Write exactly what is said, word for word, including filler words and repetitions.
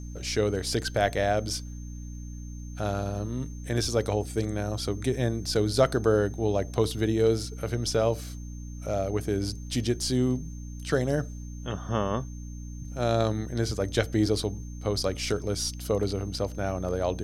show their six-pack abs. Um, and this is like a whole thing now. So get and so Zuckerberg will like post videos of himself uh, with his jiu-jitsu trainer. Uh-huh. Um, and this is like Jeff Bezos will post like shirtless photos of himself now, and now they all do